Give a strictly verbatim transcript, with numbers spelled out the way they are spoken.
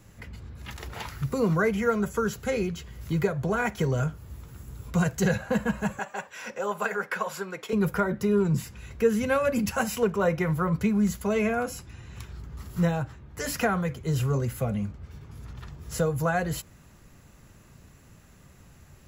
Boom, right here on the first page, you've got Blackula, but uh, Elvira calls him the king of cartoons, because you know what? He does look like him from Pee-wee's Playhouse. Now, this comic is really funny. So Vlad is